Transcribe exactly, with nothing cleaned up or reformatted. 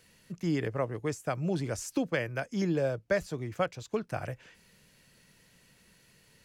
Sentire proprio questa musica stupenda, il pezzo che vi faccio ascoltare